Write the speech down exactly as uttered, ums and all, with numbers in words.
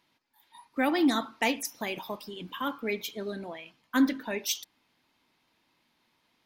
Growing up, Bates played hockey in Park Ridge, Illinois, under coach